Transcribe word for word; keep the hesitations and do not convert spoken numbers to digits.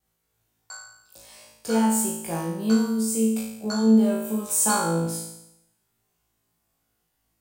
Classical music, wonderful sounds.